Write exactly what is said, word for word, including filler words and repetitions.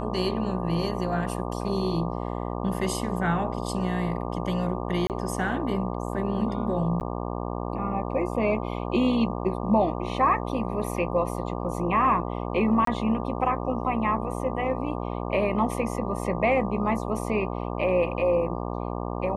dele uma vez, eu acho que um festival que tinha, que tem Ouro Preto, sabe? Foi muito Uhum. bom. Ah, pois é. E, bom, já que você gosta de cozinhar, eu imagino que para acompanhar você deve, eh, não sei se você bebe, mas você é, é, é